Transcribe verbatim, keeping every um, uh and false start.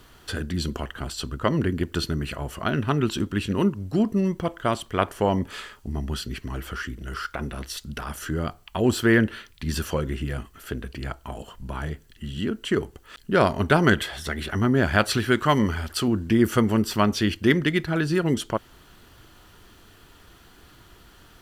diesen Podcast zu bekommen. Den gibt es nämlich auf allen handelsüblichen und guten Podcast-Plattformen und man muss nicht mal verschiedene Standards dafür auswählen. Diese Folge hier findet ihr auch bei YouTube. Ja, und damit sage ich einmal mehr herzlich willkommen zu D fünfundzwanzig, dem Digitalisierungspodcast.